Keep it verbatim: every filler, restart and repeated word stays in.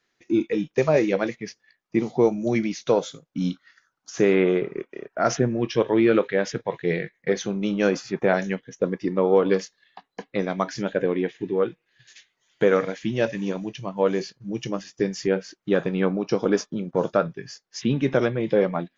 el, el tema de Yamal es que es- tiene un juego muy vistoso y se eh, hace mucho ruido lo que hace porque es un niño de diecisiete años que está metiendo goles en la máxima categoría de fútbol, pero Rafinha ha tenido muchos más goles, muchas más asistencias y ha tenido muchos goles importantes, sin quitarle mérito a Yamal.